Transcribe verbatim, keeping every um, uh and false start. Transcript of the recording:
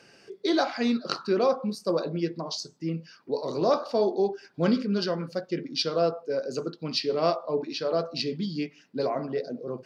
إلى حين اختراق مستوى ال مية واثنعش ستين وإغلاق فوقه. هونيك بنرجع بنفكر بإشارات إذا بدكم شراء أو بإشارات إيجابية للعملة الأوروبية.